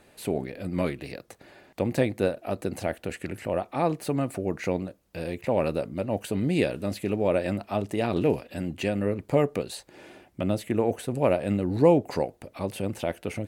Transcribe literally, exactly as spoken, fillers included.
såg en möjlighet. De tänkte att en traktor skulle klara allt som en Fordson eh, klarade, men också mer. Den skulle vara en allt-i-allo, en general purpose. Men den skulle också vara en row crop, alltså en traktor som